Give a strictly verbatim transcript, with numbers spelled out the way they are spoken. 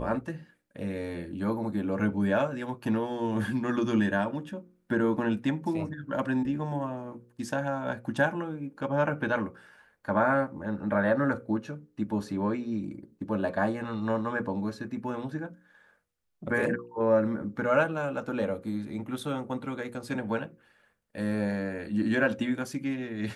antes, eh, yo como que lo repudiaba, digamos que no, no lo toleraba mucho, pero con el tiempo como que Sí, aprendí como a quizás a escucharlo y capaz de respetarlo. Capaz, en, en realidad no lo escucho, tipo si voy tipo en la calle no, no, no me pongo ese tipo de música, ok. pero, al- pero ahora la, la tolero, que incluso encuentro que hay canciones buenas. Eh, yo, yo era el típico así que